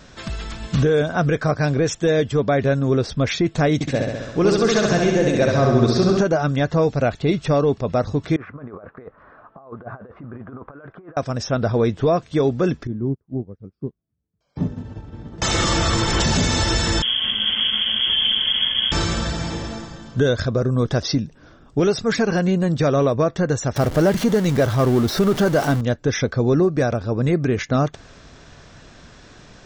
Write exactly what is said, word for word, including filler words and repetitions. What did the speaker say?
د امریکا کانګرس د جو بایدن ولسمشي تایید کړ. ولسمشر غني د ننګرهار ولسونو ته د امنیت او پراختیايي چارو په برخو کې ژمنې ورکړې او د هدفي بریدونو په لړ کې د افغانستان د هوایي ځواک یو بل پیلوټ ووژل شو. د خبرونو تفصیل. ولسمشر غني نن جلال آباد ته د سفر په لړ کې د ننګرهار ولسونو ته د امنیت د ښه کولو بیا رغونې برېښنا